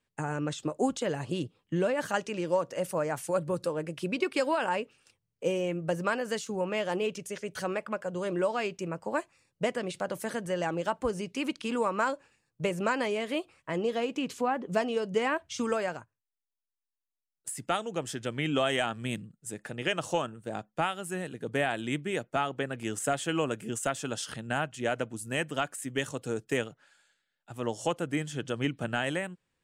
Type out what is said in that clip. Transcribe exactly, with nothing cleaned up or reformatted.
המשמעות שלה היא, לא יכלתי לראות איפה היה פואד באותו רגע, כי בדיוק ירו עליי, בזמן הזה שהוא אומר, אני הייתי צריך להתחמק מהכדורים, לא ראיתי מה קורה, בית המשפט הופך את זה לאמירה פוזיטיבית, כאילו הוא אמר, בזמן הירי, אני ראיתי את פואד, ואני יודע שהוא לא ירה. סיפרנו גם שג'מיל לא היה אמין, זה כנראה נכון, והפער הזה לגבי האליבי, הפער בין הגרסה שלו לגרסה של השכנה, ג'יהאד אבו זנד, רק סיבך אותו יותר. אבל עורכות הדין שג'מיל פנה אליהן,